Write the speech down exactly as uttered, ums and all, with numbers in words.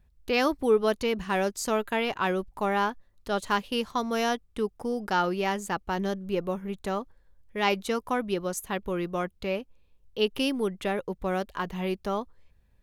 তেওঁ পূৰ্বতে ভাৰত চৰকাৰে আৰোপ কৰা তথা সেই সময়ত টোকুগাওয়া জাপানত ব্যৱহৃত ৰাজ্যকৰ ব্যৱস্থাৰ পৰিৱৰ্তে একেই মুদ্ৰাৰ ওপৰত আধাৰিত